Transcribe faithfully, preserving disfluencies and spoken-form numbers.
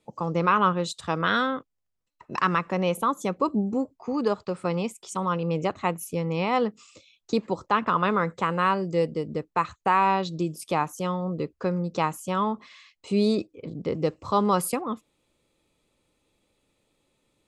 qu'on démarre l'enregistrement, à ma connaissance, il n'y a pas beaucoup d'orthophonistes qui sont dans les médias traditionnels, qui est pourtant quand même un canal de, de, de partage, d'éducation, de communication, puis de, de promotion, en fait.